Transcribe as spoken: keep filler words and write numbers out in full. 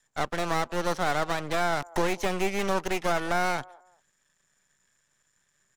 ਆਪਣੇ ਮਾਂ ਪਿਓ ਦਾ ਸਹਾਰਾ ਬਣ ਜਾ, ਕੋਈ ਚੰਗੀ ਜਿਹੀ ਨੌਕਰੀ ਕਰ ਲਾ।